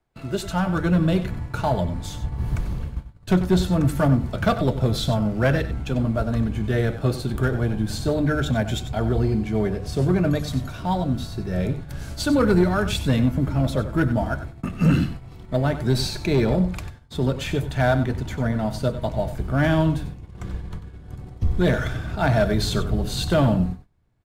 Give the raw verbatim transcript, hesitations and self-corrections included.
This time we're going to make columns. Took this one from a couple of posts on Reddit. A gentleman by the name of Judea posted a great way to do cylinders, and I just, I really enjoyed it. So we're going to make some columns today, similar to the arch thing from Commissar Gridmark. I like this scale, so let's Shift Tab and get the terrain offset up off the ground. There, I have a circle of stone.